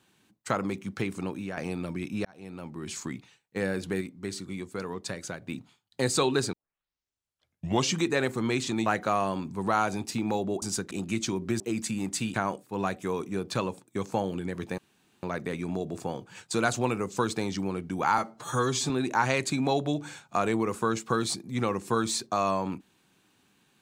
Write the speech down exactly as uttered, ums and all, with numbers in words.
try to make you pay for no E I N number. Your E I N number is free. It's basically your federal tax I D. And so, listen, once you get that information, like um, Verizon, T-Mobile, and get you a business A T and T account for like your your tele your phone and everything like that, your mobile phone. So that's one of the first things you want to do. I personally, I had T-Mobile. Uh, they were the first person, you know, the first. Um,